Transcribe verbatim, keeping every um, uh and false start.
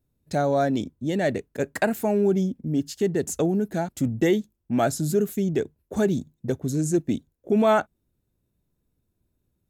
tawa ne, yana da ƙaƙƙarfan wuri mai cike da tsaunuka, tuddai masu zurfi da kwari da kuzuzzufe, kuma